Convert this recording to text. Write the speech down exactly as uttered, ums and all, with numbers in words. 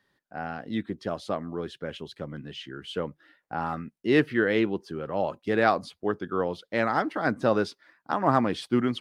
uh, you could tell something really special is coming this year. So um, if you're able to at all, get out and support the girls. And I'm trying to tell this, I don't know how many students